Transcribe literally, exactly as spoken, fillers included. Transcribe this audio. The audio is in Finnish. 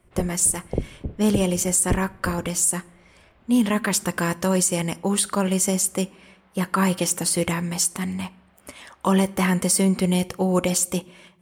vilpittömässä, veljellisessä rakkaudessa, niin rakastakaa toisianne uskollisesti ja kaikesta sydämestänne. Olettehan te syntyneet uudesti,